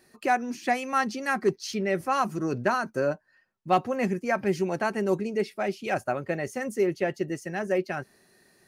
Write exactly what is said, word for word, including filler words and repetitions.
chiar nu și-a imaginat că cineva vreodată va pune hârtia pe jumătate în oglindă și face și asta. Pentru că în esență el ceea ce desenează aici